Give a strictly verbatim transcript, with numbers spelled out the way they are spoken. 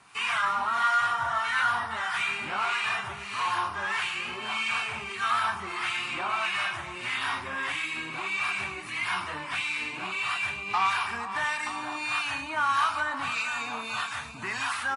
आँख दरिया बनी दिल